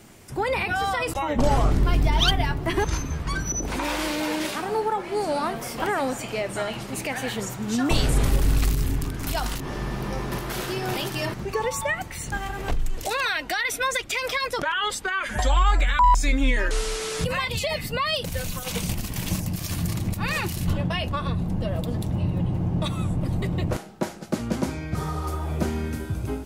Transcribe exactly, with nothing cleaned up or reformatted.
It's going to exercise for what? My dad had apple. I don't know what I want. I don't know what to get, bro. This gas station is amazing. Yo. Thank you. Thank you. We got our snacks. Oh my god, it smells like ten counts of bounce that dog ass in here. Give me my chips, mate. Mm. Your bite. Uh-uh. Dude, I wasn't getting ready.